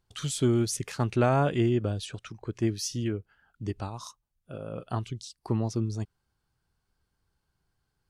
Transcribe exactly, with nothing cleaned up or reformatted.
Tous euh, ces craintes-là et bah, surtout le côté aussi euh, départ, euh, un truc qui commence à nous inquiéter.